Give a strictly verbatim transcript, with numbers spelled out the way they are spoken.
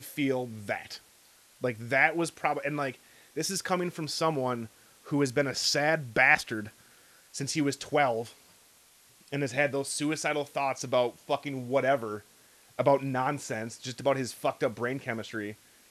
feel that. Like, that was probably... And, like, this is coming from someone who has been a sad bastard since he was twelve and has had those suicidal thoughts about fucking whatever, about nonsense, just about his fucked up brain chemistry.